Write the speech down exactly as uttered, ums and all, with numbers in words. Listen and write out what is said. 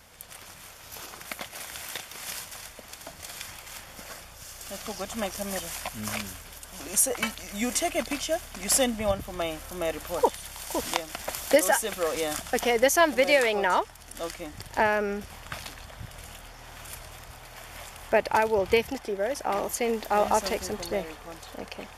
I forgot my camera. Mm-hmm. So you take a picture, you send me one for my for my report. Cool, cool. Yeah. This are several, yeah. Okay, this I'm for videoing now. Okay. Um but I will definitely, Rose, I'll send I'll, I'll take some today. Okay.